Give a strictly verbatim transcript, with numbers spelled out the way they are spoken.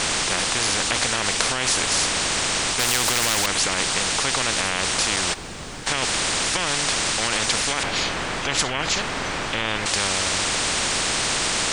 that this is an economic crisis, then you'll go to my website and click on an ad to help fund on Enter Flash. Thanks for watching, and uh,